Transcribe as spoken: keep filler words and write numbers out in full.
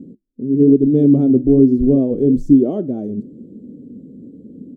And we're here with the man behind the boards as well, M C, our guy.